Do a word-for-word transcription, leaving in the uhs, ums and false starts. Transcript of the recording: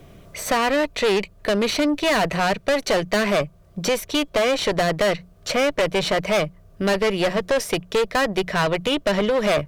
सारा trade commission के आधार पर चलता है, जिसकी तयशुदा दर छह प्रतिशत है, मगर यह तो सिक्के का दिखावटी पहलू है।